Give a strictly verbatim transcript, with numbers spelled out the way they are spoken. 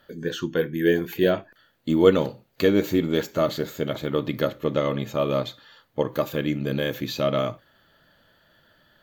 de supervivencia. Y bueno, ¿qué decir de estas escenas eróticas protagonizadas por Catherine Deneuve y Sarah